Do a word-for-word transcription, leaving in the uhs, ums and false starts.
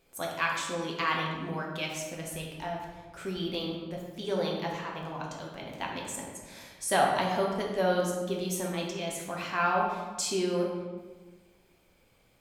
It's like actually adding more gifts for the sake of creating the feeling of having a lot to open, if that makes sense. So I hope that those give you some ideas for how to